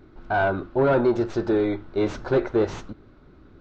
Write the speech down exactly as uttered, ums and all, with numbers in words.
Um, all I need you to do is click this